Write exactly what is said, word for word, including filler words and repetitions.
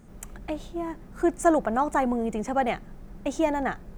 ไอ้เฮียคือสรุปมันนอกใจมึงจริงๆใช่ป่ะเนี่ยไอ้เฮียนั่นอะ